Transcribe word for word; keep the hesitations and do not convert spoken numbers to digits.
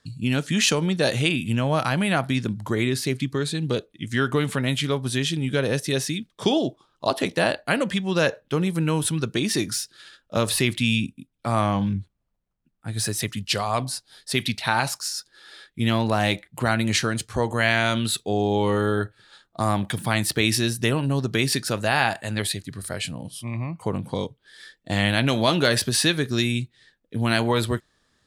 You know, if you show me that, hey, you know what, I may not be the greatest safety person, but if you're going for an entry level position, you got an S T S C, cool. I'll take that. I know people that don't even know some of the basics of safety, um, like I said, safety jobs, safety tasks, you know, like grounding assurance programs or um, confined spaces. They don't know the basics of that, and they're safety professionals, mm-hmm. quote unquote. And I know one guy specifically, when I was working